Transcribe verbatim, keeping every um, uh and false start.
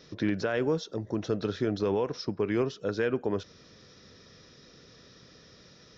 Utilitzar aigües amb concentracions de bor superiors a zero coma cinc.